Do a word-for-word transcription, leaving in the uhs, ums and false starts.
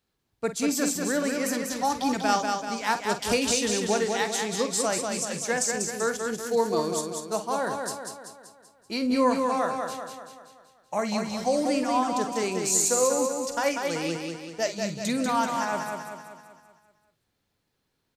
But Jesus, but Jesus really, really isn't, isn't talking about, about the application, application and what it actually looks like. He's addressing first and foremost the heart. In your heart, are you holding on to things so tightly that you do not have